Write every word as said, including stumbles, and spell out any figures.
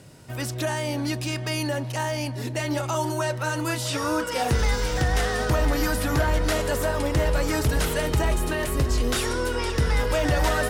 If it's crime, you keep being unkind, then your own weapon will shoot, yeah. When we used to write letters and we never used to send text messages. When there was